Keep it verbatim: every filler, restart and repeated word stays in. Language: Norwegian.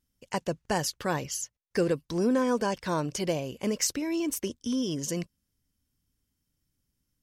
at the best price. Go to Blue Nile dot com today and experience the ease and